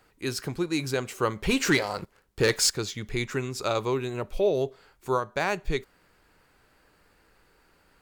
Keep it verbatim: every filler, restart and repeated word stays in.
is completely exempt from Patreon picks because you patrons uh, voted in a poll for our bad pick.